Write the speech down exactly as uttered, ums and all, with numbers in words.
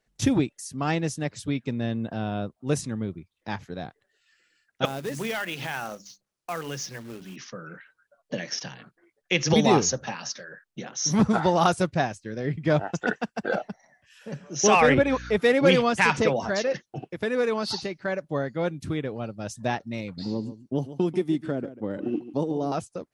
two weeks. Mine is next week, and then uh, listener movie after that. Uh, this... We already have our listener movie for the next time. It's Velocipaster. Yes. Velocipaster. There you go. Yeah. Sorry. Well, if anybody, if anybody wants to take to credit, it. if anybody wants to take credit for it, go ahead and tweet at one of us that name, and we'll we'll, we'll give you credit for it. Velocipaster.